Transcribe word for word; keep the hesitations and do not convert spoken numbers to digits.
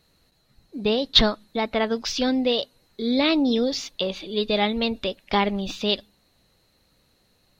De hecho, la traducción de Lanius es literalmente "carnicero".